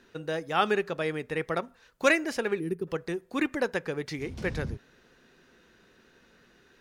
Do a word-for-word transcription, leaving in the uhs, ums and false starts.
இந்த யாமிருக்க பயமே திரைப்படம் குறைந்த செலவில் எடுக்கப்பட்டு குறிப்பிடத்தக்க வெற்றியை பெற்றது.